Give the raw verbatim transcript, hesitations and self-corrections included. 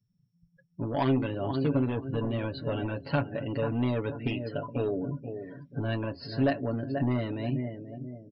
And what I'm going to do, I'm still going to go for the nearest one. I'm going to tap it and go near repeater all. And then I'm going to select one that's near me.